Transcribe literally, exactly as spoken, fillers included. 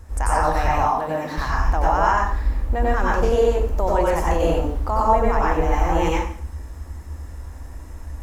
จะเอาใครออกเลยนะคะแต่ว่าด้วยความที่ตัวบริษัทเองก็ไม่ไหวอยู่แล้วเนี่ย